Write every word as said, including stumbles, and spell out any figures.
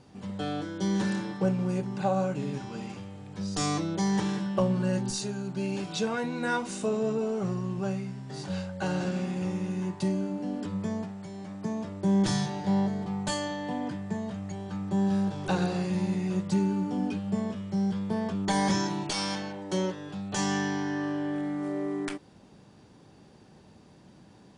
when we parted ways, only to be joined now for always. I do. I do.